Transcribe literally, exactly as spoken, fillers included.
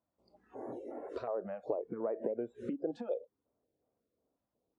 Powered man flight. The Wright brothers beat them to it.